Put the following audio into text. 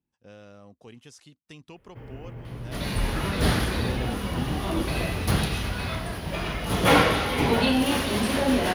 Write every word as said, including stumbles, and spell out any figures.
Uh, um Corinthians que tentou propor, né?